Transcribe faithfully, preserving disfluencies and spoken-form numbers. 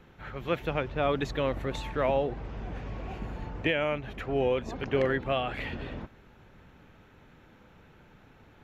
I've left the hotel, just going for a stroll down towards Midori Park.